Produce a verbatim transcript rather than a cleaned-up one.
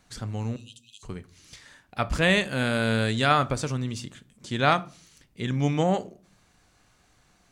extrêmement long, crevé. Après, il euh, y a un passage en hémicycle qui est là, et le moment